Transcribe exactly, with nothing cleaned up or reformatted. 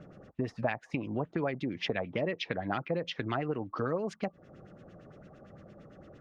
this vaccine. What do I do? Should I get it? Should I not get it? Should my little girls get